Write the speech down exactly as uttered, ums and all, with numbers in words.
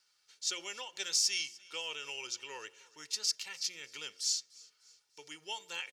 So we're not going to see God in all his glory. We're just catching a glimpse. But we want that